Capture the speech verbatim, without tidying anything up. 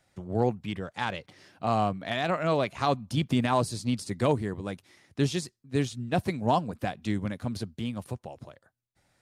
world beater at it. Um, and I don't know like how deep the analysis needs to go here, but like there's just there's nothing wrong with that dude when it comes to being a football player.